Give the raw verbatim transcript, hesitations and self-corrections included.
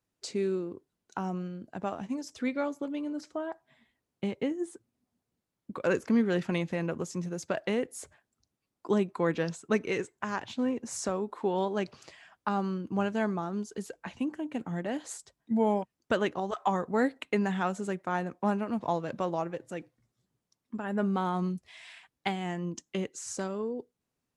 to um about I think it's three girls living in this flat. It is it's gonna be really funny if they end up listening to this, but it's like gorgeous. Like it's actually so cool. Like um one of their moms is I think like an artist. Whoa. But like all the artwork in the house is like by them. Well, I don't know if all of it, but a lot of it's like by the mom, and it's so